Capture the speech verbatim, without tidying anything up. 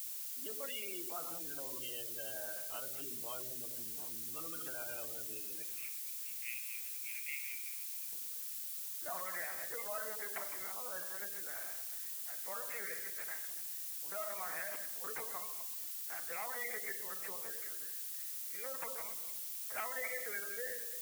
எப்படி பார்க்கணும் அவருடைய இந்த அரசியல் வாழ்வு மற்றும் முதலமைச்சராக அவரது அவருடைய அரசியல் வாழ்வுகள் பார்த்தீங்கன்னா சில தொடர்ச்சிகள் இருக்கின்றன. உதாரணமாக ஒரு பக்கம் திராவிட இயக்கத்தை தொடர்ச்சி கொண்டிருக்கிறது, இன்னொரு பக்கம் திராவிட இயக்கத்திலிருந்து